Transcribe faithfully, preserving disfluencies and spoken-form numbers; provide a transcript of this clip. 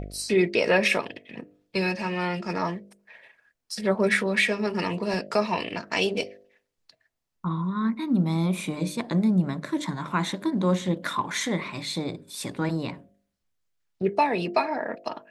去别的省，因为他们可能就是会说身份可能会更好拿一点。哦，那你们学校，呃那你们课程的话是更多是考试还是写作业？一半儿一半儿吧。